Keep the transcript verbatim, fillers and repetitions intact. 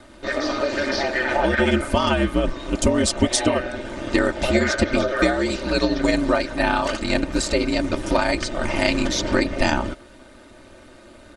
Holiday in five, uh, Notorious quick start. There appears to be very little wind right now at the end of the stadium. The flags are hanging straight down.